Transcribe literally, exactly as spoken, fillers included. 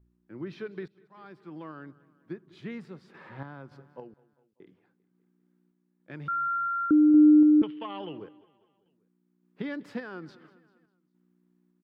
And we shouldn't be surprised to learn that Jesus has a way. And he intends to follow it. He intends